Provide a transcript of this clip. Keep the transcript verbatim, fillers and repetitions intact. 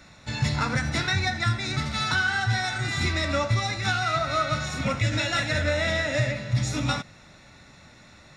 Habrá que me lleve a mí, a ver si me loco yo, porque me la llevé su mamá.